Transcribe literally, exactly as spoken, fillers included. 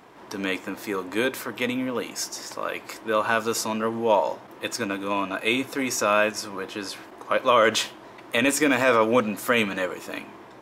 to make them feel good for getting released. Like, they'll have this on their wall. It's gonna go on the A three sides, which is quite large, and it's gonna have a wooden frame and everything.